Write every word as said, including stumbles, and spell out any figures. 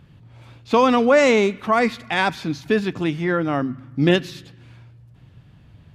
So in a way, Christ's absence physically here in our midst